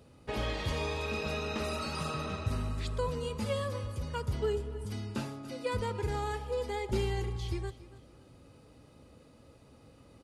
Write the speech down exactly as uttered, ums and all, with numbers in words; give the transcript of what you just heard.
Что мне делать, как быть? Я добра и доверчива.